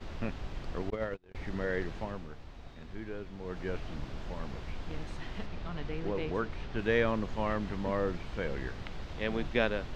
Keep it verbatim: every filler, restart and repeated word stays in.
or aware that she married a farmer. And who does more justice than farmers? Yes, on a daily what basis. What works today on the farm, tomorrow's a failure. And we've got a